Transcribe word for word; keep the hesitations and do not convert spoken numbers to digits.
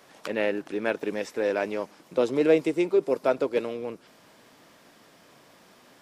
en el primer trimestre del año dos mil veinticinco y por tanto que en un